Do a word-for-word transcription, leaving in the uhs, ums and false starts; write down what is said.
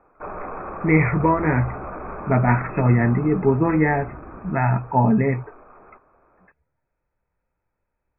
مهربان است و بخشاینده بزرگ است و غالب.